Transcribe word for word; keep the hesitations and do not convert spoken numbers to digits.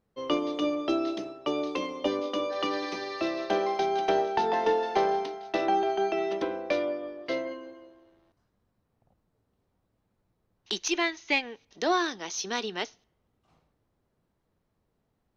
いちばん線ドアが閉まります。